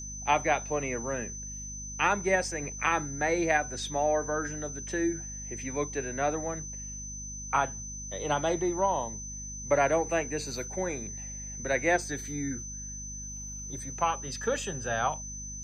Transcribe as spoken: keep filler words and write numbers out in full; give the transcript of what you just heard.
I've got plenty of room. I'm guessing I may have the smaller version of the two. If you looked at another one, I and I may be wrong, but I don't think this is a queen. But I guess if you if you pop these cushions out,